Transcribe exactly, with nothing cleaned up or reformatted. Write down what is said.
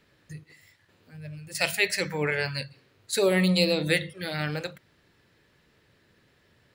அந்த வந்து surf XL powder அந்த ஸோ நீங்கள் இதை வெட் வந்து